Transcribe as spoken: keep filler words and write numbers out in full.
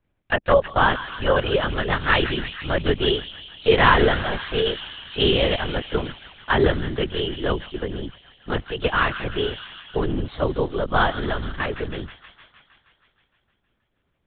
ꯑꯇꯣꯞꯄ ꯊꯤꯑꯣꯔꯤ ꯑꯃꯅ ꯍꯥꯏꯔꯤ ꯃꯗꯨꯗꯤ ꯏꯔꯥꯜꯂꯝ ꯑꯁꯤ ꯆꯦꯔ ꯑꯃꯁꯨꯡ ꯑꯂꯝꯗꯒꯤ ꯂꯧꯈꯤꯕꯅꯤ꯫ ꯃꯁꯤꯒꯤ ꯑꯔꯊꯗꯤ ꯎꯟ ꯁꯧꯗꯣꯛꯂꯕ ꯂꯝ ꯍꯥꯏꯕꯅꯤ꯫